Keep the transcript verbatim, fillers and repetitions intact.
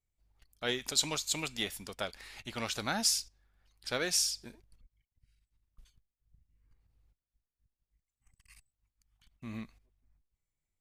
Ahí, entonces somos, somos diez en total. Y con los demás, ¿sabes? Ujú.